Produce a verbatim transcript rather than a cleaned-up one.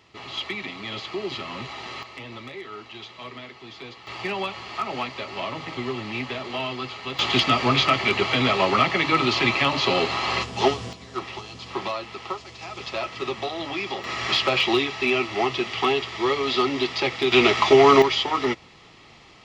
Speeding in a school zone, and the mayor just automatically says, you know what, I don't like that law. I don't think we really need that law. Let's let's just not, we're just not going to defend that law. We're not going to go to the city council. Volunteer plants provide the perfect habitat for the boll weevil, especially if the unwanted plant grows undetected in a corn or sorghum